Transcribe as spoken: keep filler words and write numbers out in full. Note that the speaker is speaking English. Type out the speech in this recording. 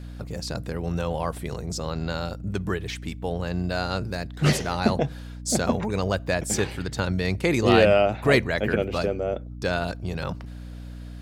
Guests out there will know our feelings on uh, the British people and uh, that cursed Isle. So we're gonna let that sit for the time being. Katy lied, yeah, great record, I can understand but that. Uh, you know,